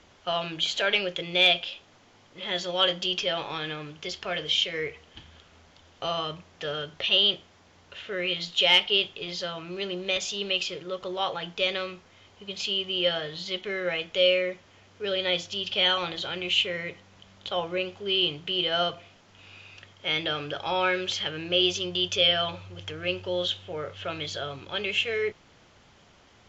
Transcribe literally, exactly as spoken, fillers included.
Um, just starting with the neck, it has a lot of detail on um, this part of the shirt. Uh, the paint for his jacket is um, really messy, makes it look a lot like denim. You can see the uh, zipper right there. Really nice decal on his undershirt. It's all wrinkly and beat up. And um, the arms have amazing detail with the wrinkles for from his um, undershirt.